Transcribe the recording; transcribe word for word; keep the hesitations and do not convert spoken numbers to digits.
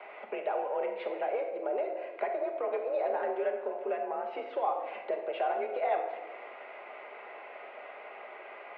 didakwa oleh Syamsul Rais, di mana katanya program ini adalah anjuran kumpulan mahasiswa dan pensyarah U K M.